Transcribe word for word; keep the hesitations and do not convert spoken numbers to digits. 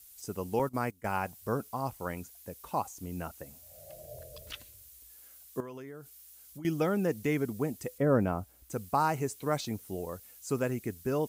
to the Lord my God burnt offerings that cost me nothing. Earlier, we learned that David went to Araunah to buy his threshing floor so that he could build